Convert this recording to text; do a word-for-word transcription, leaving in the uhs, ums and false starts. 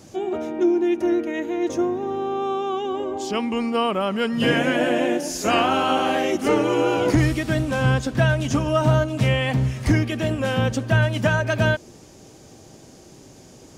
눈을 뜨게 해줘. 전부 너라면 yes I do. 그게 됐나 적당히 좋아하는 게, 그게 됐나 적당히 다가가.